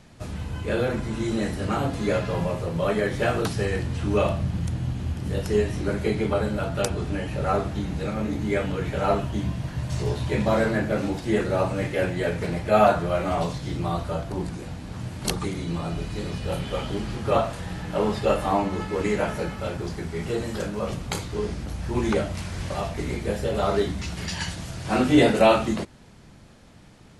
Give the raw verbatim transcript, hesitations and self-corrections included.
अगर किसी ने ऐसा ना किया तौबा तौबा या शहवत से छुआ, जैसे इस लड़के के बारे में आता है उसने शराब की, जना नहीं किया मगर शराब की, तो उसके बारे में फिर मुफ्ती हज़रात ने कह दिया कि निकाह जो है ना उसकी माँ का टूट गया, मुफ्ती की माँ जो थी उसका निकाह टूट चुका। अब उसका काम उसको नहीं रख सकता क्योंकि बेटे ने जब उसको छू लिया, तो आपके लिए कैसे ला रही हनफी हज़रात की